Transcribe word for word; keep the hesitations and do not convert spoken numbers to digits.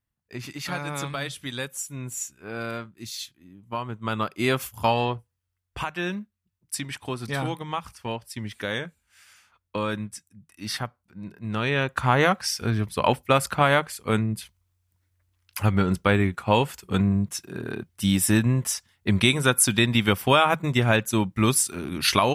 Ich, ich hatte ähm. zum Beispiel letztens, äh, ich war mit meiner Ehefrau paddeln, ziemlich große ja. Tour gemacht, war auch ziemlich geil. Und ich habe neue Kajaks, also ich habe so Aufblaskajaks und haben wir uns beide gekauft und äh, die sind im Gegensatz zu denen, die wir vorher hatten, die halt so bloß äh, Schlauch